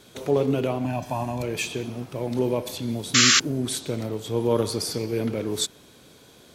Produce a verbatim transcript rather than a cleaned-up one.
Odpoledne, dámy a pánové, ještě jednou ta omluva přímo z mých úst, ten rozhovor se Silviem Berlusconim.